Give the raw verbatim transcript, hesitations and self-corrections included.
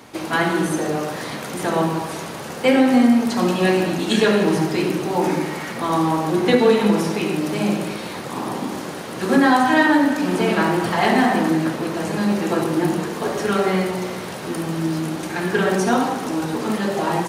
많이 있어요. 그래서 때로는 정인이가 되게 이기적인 모습도 있고 어, 못돼 보이는 모습도 있는데 어, 누구나 사람은 굉장히 많은 다양한 면을 갖고 있다고 생각이 들거든요. 겉으로는 음, 안 그런 척, 어, 조금 더 과한